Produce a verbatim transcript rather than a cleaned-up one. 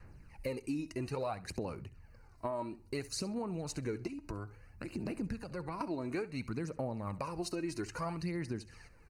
and eat until I explode. Um, if someone wants to go deeper, they can they can pick up their Bible and go deeper. There's online Bible studies, there's commentaries, there's